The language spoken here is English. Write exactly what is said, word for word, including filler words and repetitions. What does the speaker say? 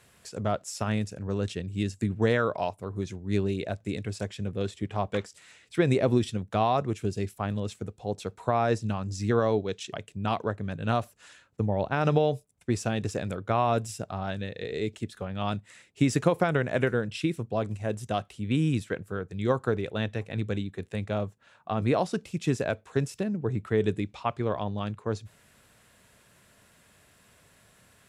about science and religion. He is the rare author who's really at the intersection of those two topics. He's written The Evolution of God, which was a finalist for the Pulitzer Prize, Non-Zero, which I cannot recommend enough, The Moral Animal, Three Scientists and Their Gods, uh, and it, it keeps going on. He's a co-founder and editor-in-chief of blogging heads dot t v. He's written for The New Yorker, The Atlantic, anybody you could think of. Um, he also teaches at Princeton, where he created the popular online course